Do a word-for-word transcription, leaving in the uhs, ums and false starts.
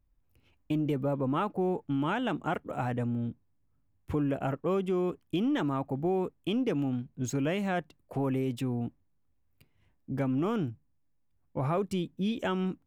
inde baba mako malam arɗo Adamu, pullo arɗojo inna mako bo inde mum Zulaihat kolejo. Ngam non o hawti ƴi'am